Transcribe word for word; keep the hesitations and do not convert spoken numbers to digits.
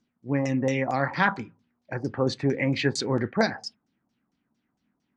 when they are happy as opposed to anxious or depressed.